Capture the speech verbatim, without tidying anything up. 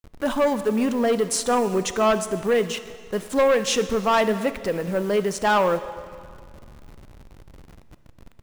Behold the mutilated stone which guards the bridge, that Florence should provide a victim in her latest hour.